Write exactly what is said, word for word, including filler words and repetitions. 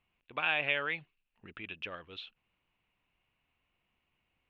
"Goodbye, Harry," repeated Jarvis.